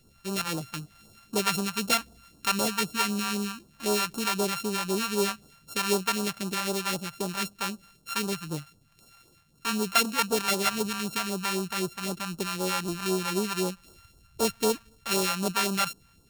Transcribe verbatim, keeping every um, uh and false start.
Inhalation. Lo que significa que más de cien mil kilos de residuos de vidrio se vierten en los contenedores de la sección Reston sin reciclar. Indicar que por las grandes dimensiones del tradicional contenedor de vidrio, este eh, no pueden dar